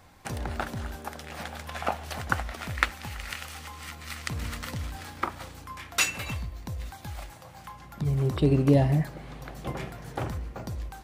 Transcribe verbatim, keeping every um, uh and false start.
ये नीचे गिर गया है।